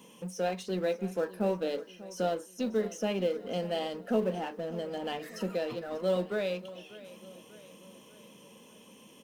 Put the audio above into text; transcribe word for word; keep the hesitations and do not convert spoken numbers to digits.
So actually right before COVID, so I was super excited, and then COVID happened, and then I took a, you know, a little break.